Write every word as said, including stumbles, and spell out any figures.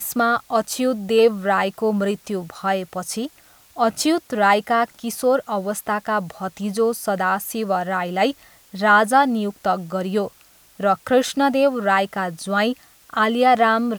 यसमा अच्युत-देव रायको मृत्यु भएपछि अच्युत रायका किशोर अवस्थाका भतिजो सदाशिव रायलाई राजा नियुक्त गरियो र कृष्णदेव रायका ज्वाइँ आलियाराम